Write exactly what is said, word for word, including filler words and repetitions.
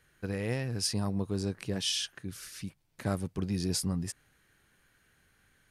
É assim alguma coisa que acho que ficava por dizer se não disse?